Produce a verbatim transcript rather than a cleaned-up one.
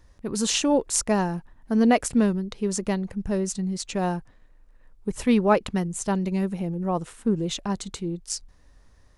It was a short scare, and the next moment he was again composed in his chair, with three white men standing over him in rather foolish attitudes.